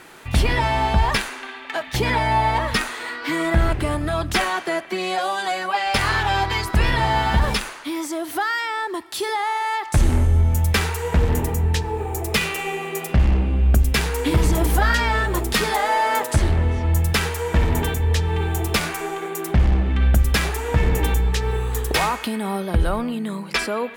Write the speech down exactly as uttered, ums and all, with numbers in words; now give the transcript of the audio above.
Killer, a killer, and I got no doubt that the only way out of this thriller is if I am a killer too. Is if I am a killer too. Walking all alone, you know it's so